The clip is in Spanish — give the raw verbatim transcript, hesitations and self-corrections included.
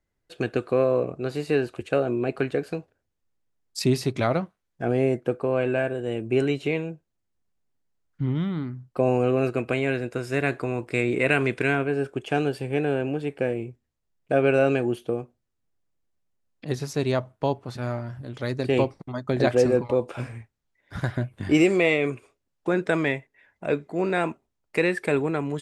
Me tocó, no sé si has escuchado de Michael Jackson. Sí, sí, claro. A mí me tocó bailar de Billie Jean Mm, con algunos compañeros, entonces era como que era mi primera vez escuchando ese género de música y la verdad me gustó. ese sería pop, o sea, el rey del Sí, pop, Michael el rey Jackson. del Como... pop. Y dime, cuéntame, ¿alguna, crees que alguna música